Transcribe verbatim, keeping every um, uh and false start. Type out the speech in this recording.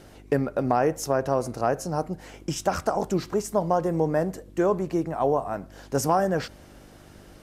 im Mai zweitausenddreizehn hatten. Ich dachte auch, du sprichst noch mal den Moment Derby gegen Aue an. Das war eine